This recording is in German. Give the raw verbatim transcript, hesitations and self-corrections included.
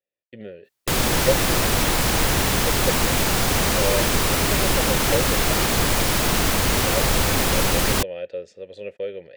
Himmel. Und so weiter. Das ist aber so eine Folge um